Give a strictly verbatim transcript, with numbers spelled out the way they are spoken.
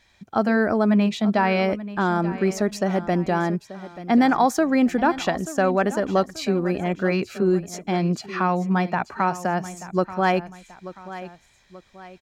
other elimination other diet elimination um, diet, research that had been done, had been and done. then also reintroduction. Also so what does it look to so reintegrate foods, and how might that process look like? Look like?